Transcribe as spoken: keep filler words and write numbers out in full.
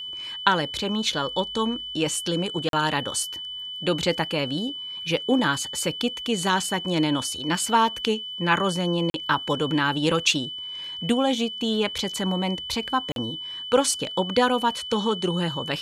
Ale přemýšlel o tom, jestli mi udělá radost. Dobře také ví, že u nás se kytky zásadně nenosí na svátky, narozeniny a podobná výročí. Důležitý je přece moment překvapení, prostě obdarovat toho druhého ve